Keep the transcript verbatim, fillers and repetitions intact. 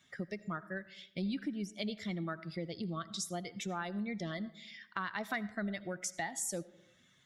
Copic marker. Now you could use any kind of marker here that you want. Just let it dry when you're done. Uh, I find permanent works best, so